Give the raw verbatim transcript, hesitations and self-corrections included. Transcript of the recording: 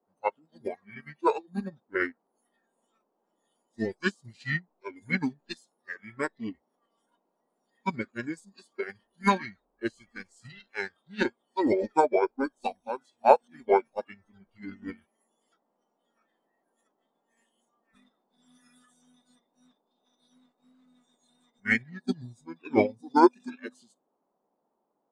وحاطين طبعا اللي بيبقى aluminum plate. For this machine, aluminum is very metal. The mechanism is bent clearly, as you can see, and here the rotor vibrates sometimes hardly while cutting the material. Mainly the movement along the vertical axis